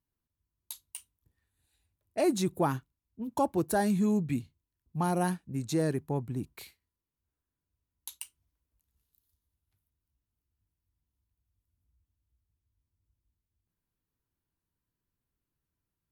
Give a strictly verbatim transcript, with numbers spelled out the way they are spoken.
E jikwa nkọpụta ihe ubi mara Niger Republic.